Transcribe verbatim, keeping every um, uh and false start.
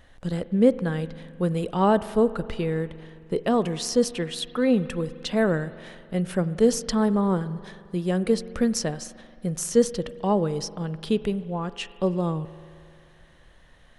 But at midnight, when the odd folk appeared, the elder sister screamed with terror, and from this time on, the youngest princess insisted always on keeping watch alone.